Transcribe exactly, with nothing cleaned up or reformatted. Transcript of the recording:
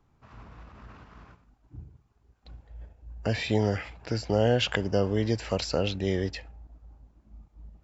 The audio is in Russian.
афина ты знаешь когда выйдет форсаж девять